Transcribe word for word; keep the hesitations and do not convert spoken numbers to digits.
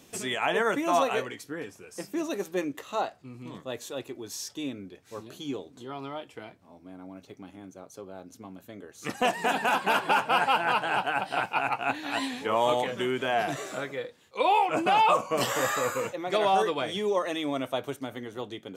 See, I never thought like I it, would experience this. It feels like it's been cut, mm-hmm. like like it was skinned or yeah. peeled. You're on the right track. Oh man, I want to take my hands out so bad and smell my fingers. Don't okay. do that. Okay. Oh no! Am I Go all hurt the way. You or anyone if I push my fingers real deep into